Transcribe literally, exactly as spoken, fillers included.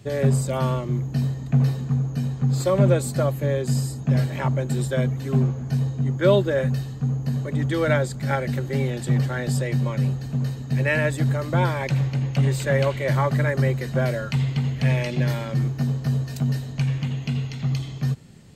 There's um, some of the stuff is that happens is that you you build it, but you do it as out of convenience and you're trying to save money. And then as you come back, you say, okay, how can I make it better? And um,